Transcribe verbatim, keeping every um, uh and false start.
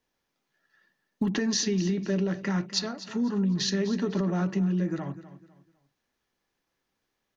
Utensili per la caccia furono in seguito trovati nelle grotte.